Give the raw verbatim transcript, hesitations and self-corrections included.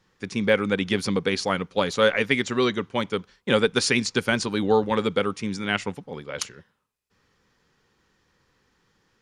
the team better and that he gives them a baseline of play. So I, I think it's a really good point to, you know, that the Saints defensively were one of the better teams in the National Football League last year.